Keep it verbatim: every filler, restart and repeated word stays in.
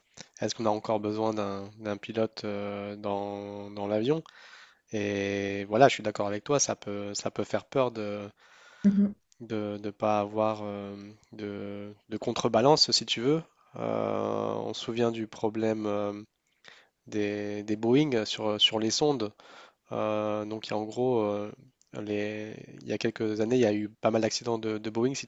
Est-ce qu'on a encore besoin d'un d'un pilote euh, dans, dans l'avion? Et voilà, je suis d'accord avec toi, ça peut, ça peut faire peur de Mhm. de ne pas avoir euh, de, de contrebalance, si tu veux. Euh, on se souvient du problème euh, des, des Boeing sur, sur les sondes. Euh, donc, il y a en gros, euh, les, il y a quelques années, il y a eu pas mal d'accidents de, de Boeing. Si